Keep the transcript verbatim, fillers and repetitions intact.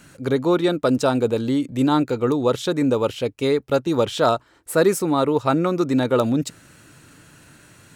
Gregorian ಪಂಚಾಂಗದಲ್ಲಿ, ದಿನಾಂಕಗಳು ವರ್ಷದಿಂದ ವರ್ಷಕ್ಕೆ ಪ್ರತಿ ವರ್ಷ ಸರಿಸುಮಾರು ಹನ್ನೊಂದು ದಿನಗಳ ಮುಂಚೆ